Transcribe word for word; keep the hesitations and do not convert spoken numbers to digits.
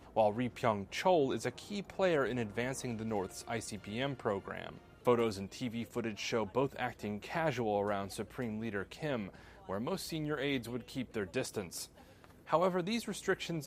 while Ri-Pyeong Chol is a key player in advancing the North's I C B M program. Photos and T V footage show both acting casual around Supreme Leader Kim, where most senior aides would keep their distance. However, these restrictions